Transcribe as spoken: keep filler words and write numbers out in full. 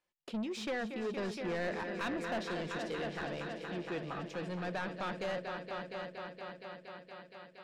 Can you share a few of those here? I'm especially interested in having a few good mantras in my back pocket.